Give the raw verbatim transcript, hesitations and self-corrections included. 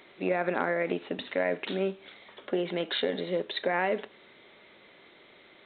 If you haven't already subscribed to me, please make sure to subscribe.